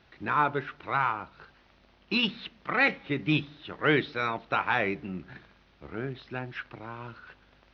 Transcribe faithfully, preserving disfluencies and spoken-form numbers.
Knabe sprach: Ich breche dich, Röslein auf der Heiden. Röslein sprach: